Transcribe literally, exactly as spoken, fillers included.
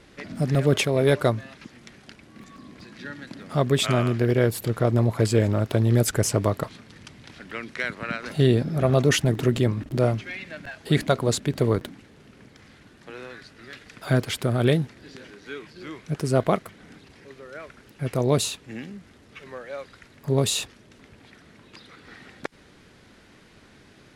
одного человека. Обычно они доверяются только одному хозяину. Это немецкая собака. И равнодушны к другим, да. Их так воспитывают. А это что, олень? Это зоопарк? Это лось. Лось.